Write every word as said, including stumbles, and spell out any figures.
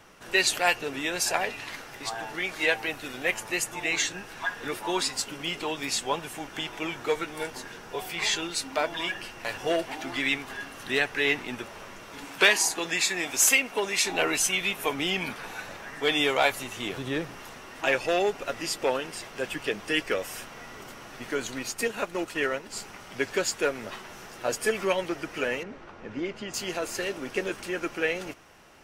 Test flight on the other side is to bring the airplane to the next destination, and of course it's to meet all these wonderful people, government officials, public. I hope to give him the airplane in the best condition, in the same condition I received it from him when he arrived it here. Did you? I hope at this point that you can take off, because we still have no clearance. The custom has still grounded the plane, and the A T C has said we cannot clear the plane